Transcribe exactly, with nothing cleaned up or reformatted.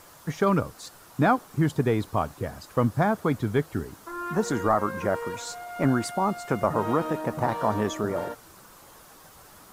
Show notes. Now, here's today's podcast from Pathway to Victory. This is Robert Jeffress in response to the horrific attack on Israel.